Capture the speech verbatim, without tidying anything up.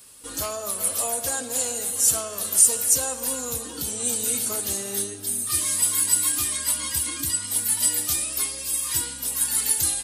تا آدم احساس جوونی کنه.